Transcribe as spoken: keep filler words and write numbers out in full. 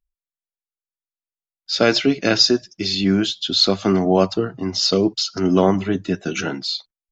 Citric acid is used to soften water in soaps and laundry detergents.